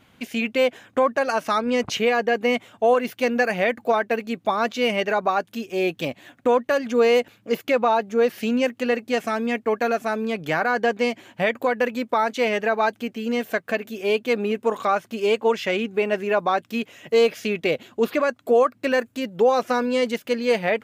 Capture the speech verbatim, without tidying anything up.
सीटें टोटल असामियाँ छः अदद हैं और इसके अंदर हेड क्वार्टर की पाँच हैं, हैदराबाद की एक हैं। टोटल जो है इसके बाद जो है सीनियर क्लर्क की असामियाँ टोटल असामियाँ ग्यारह अदद हैं, हेड क्वार्टर की पाँच है, हैदराबाद की तीन है, सक्खर की एक है, मीरपुर खास की एक और शहीद बेनज़ीराबाद की एक सीट है। उसके बाद कोर्ट क्लर्क की दो असामियाँ हैं जिसके लिए हेड